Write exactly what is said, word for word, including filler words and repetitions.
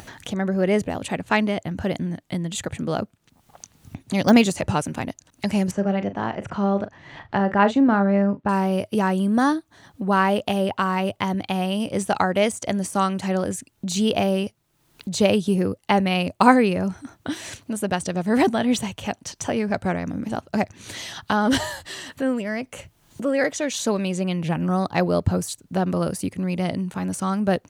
I can't remember who it is, but I will try to find it and put it in the, in the description below. Here, let me just hit pause and find it. Okay, I'm so glad I did that. It's called uh, Gajumaru by Yaima. Y A I M A is the artist, and the song title is G A J U M A R U. That's the best I've ever read letters. I can't tell you how proud I am of myself. Okay. Um, the lyric, the lyrics are so amazing in general. I will post them below so you can read it and find the song, but